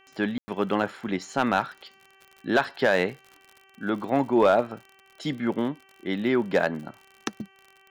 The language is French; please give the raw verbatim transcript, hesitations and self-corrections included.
livre dans la foulée Saint-Marc, l'Archaée, le Grand Goave, Tiburon et Léogane.